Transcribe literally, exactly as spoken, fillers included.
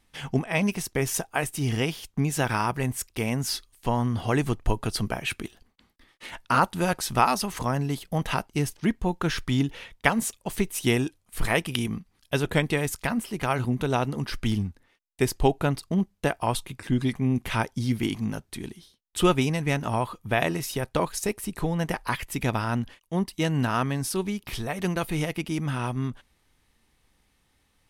Um einiges besser als die recht miserablen Scans von Hollywood Poker zum Beispiel. Artworks war so freundlich und hat ihr Strip-Poker-Spiel ganz offiziell freigegeben. Also könnt ihr es ganz legal runterladen und spielen. Des Pokerns und der ausgeklügelten K I wegen natürlich. Zu erwähnen wären auch, weil es ja doch Sex-Ikonen der achtziger waren und ihren Namen sowie Kleidung dafür hergegeben haben,